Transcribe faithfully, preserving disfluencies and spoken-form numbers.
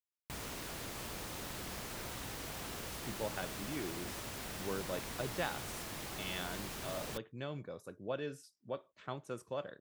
people had used were like a desk and uh, like gnome ghosts. Like what is what counts as clutter?